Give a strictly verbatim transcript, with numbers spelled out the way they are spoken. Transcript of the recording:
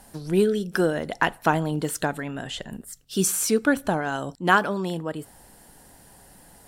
really good at filing discovery motions. He's super thorough, not only in what he's